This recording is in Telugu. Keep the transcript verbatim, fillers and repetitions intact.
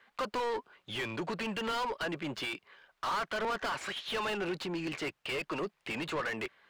కుక్కతో ఎందుకు తింటున్నాం అనిపించి ఆ తర్వాత అసహ్యమైన రుచి మిగిల్చే కేకును తిని చూడండి.